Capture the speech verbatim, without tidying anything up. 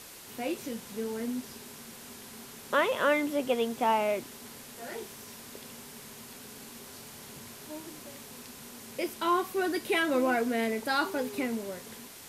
face is doing. My arms are getting tired. Nice. It's all for the camera work, man. It's all for the camera work.